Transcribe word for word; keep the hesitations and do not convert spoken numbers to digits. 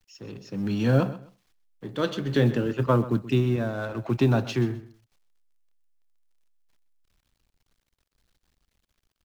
c'est meilleur. Et toi, tu es plutôt intéressé par le côté, euh, le côté nature.